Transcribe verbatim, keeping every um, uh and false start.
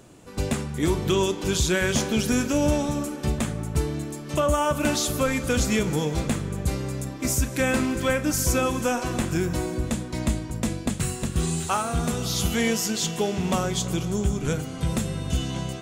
Eu dou-te gestos de dor, palavras feitas de amor, e se canto é de saudade, às vezes com mais ternura.